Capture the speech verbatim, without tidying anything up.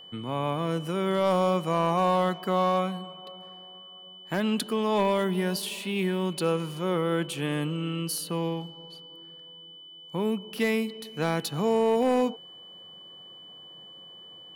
Mother of our God, and glorious shield of virgin souls, O gate that opens